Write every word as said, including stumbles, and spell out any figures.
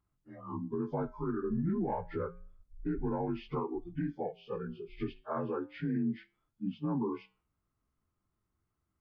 Um, but if I created a new object, it would always start with the default settings. It's just as I change these numbers,